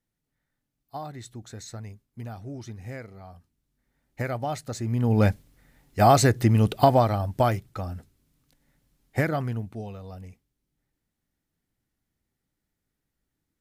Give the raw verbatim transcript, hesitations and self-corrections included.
Ahdistuksessani minä huusin Herraa. Herra vastasi minulle ja asetti minut avaraan paikkaan. Herra minun puolellani.